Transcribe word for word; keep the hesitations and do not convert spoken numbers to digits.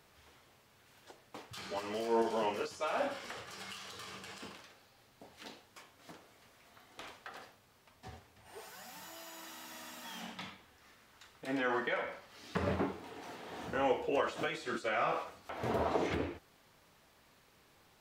One more over on this side. And there we go. Now we'll pull our spacers out.